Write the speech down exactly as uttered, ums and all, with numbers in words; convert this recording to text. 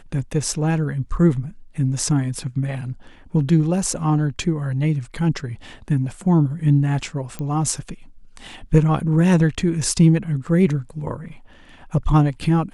that this latter improvement in the science of man will do less honor to our native country than the former in natural philosophy, but ought rather to esteem it a greater glory, upon account